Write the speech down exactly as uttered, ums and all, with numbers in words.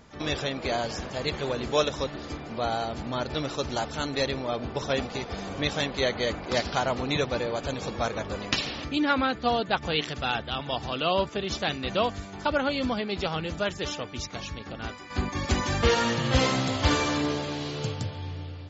می‌خوایم که از طریق والیبال خود و مردم خود لبخند بیاریم و بخوایم که می‌خوایم که یک یک قهرمانی رو برای وطن خود برگردانیم. این همه تا دقایق بعد، اما حالا فرشته ندا خبرهای مهم جهان ورزش را پیشکش می‌کند.